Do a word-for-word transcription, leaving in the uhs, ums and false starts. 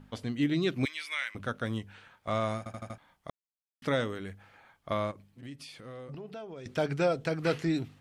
или нет, мы не знаем, как они а, устраивали. А, ведь... А... Ну, давай, тогда, тогда ты...